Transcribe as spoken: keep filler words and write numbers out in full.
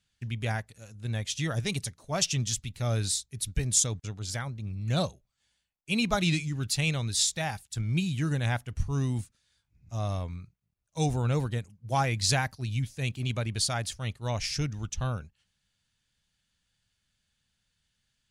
should be back uh, the next year. I think it's a question just because it's been so a resounding no. Anybody that you retain on the staff, to me, you're going to have to prove um, over and over again why exactly you think anybody besides Frank Ross should return.